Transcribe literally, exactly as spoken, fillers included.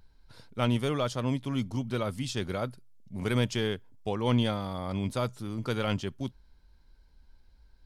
La nivelul așa numitului grup de la Visegrad, în vreme ce Polonia a anunțat încă de la început